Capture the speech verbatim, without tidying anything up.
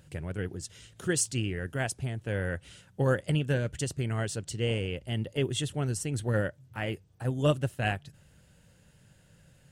Again, whether it was Christie or Grass Panther or any of the participating artists of today. And it was just one of those things where I, I love the fact